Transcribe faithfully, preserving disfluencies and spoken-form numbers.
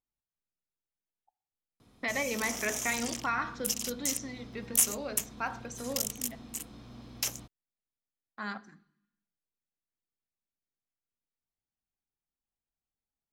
Pera aí, mas pra ficar em um quarto, tudo isso de, de pessoas? Quatro pessoas? Ah, tá.